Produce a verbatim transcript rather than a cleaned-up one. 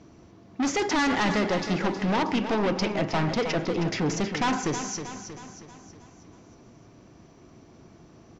Mister Tan added that he hoped more people would take advantage of the inclusive classes.